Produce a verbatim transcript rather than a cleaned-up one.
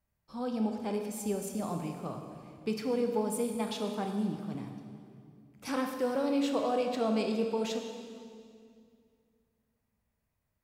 های مختلف سیاسی آمریکا به طور واضح نقش آفرینی می‌کنند. طرفداران شعار جامعه با